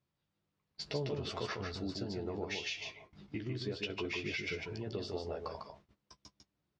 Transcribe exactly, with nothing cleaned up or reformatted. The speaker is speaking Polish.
Stąd rozkoszne złudzenie nowości, iluzja czegoś jeszcze niedoznanego.